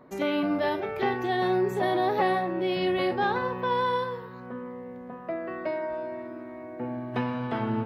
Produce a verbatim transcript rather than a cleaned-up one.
Stained velvet curtains and a handy revolver.